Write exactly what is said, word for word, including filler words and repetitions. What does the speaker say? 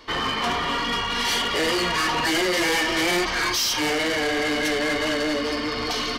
and you know it's so.